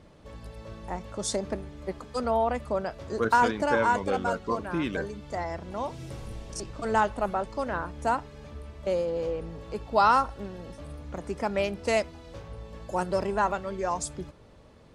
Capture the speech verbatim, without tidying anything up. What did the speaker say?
Ecco, sempre con onore, con altra, altra balconata all'interno, sì, con l'altra balconata, e, e qua mh, praticamente quando arrivavano gli ospiti